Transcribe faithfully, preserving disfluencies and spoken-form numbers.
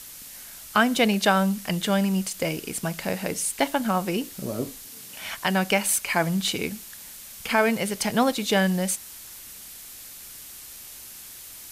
I'm Jenny Jung, and joining me today is my co-host Stefan Harvey. Hello. And our guest Karen Chu. Karen is a technology journalist.